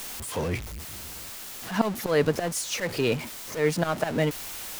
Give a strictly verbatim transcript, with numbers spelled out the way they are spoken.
Hopefully. Hopefully, but that's tricky. There's not that many